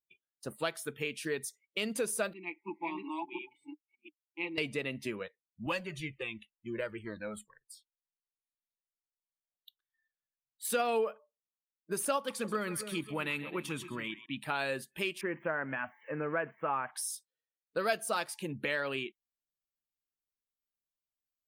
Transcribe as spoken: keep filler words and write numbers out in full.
to flex the Patriots into Sunday Night Football, and they didn't do it. When did you think you would ever hear those words? So the Celtics and Bruins keep winning, which is great because Patriots are a mess, and the Red Sox, the Red Sox can barely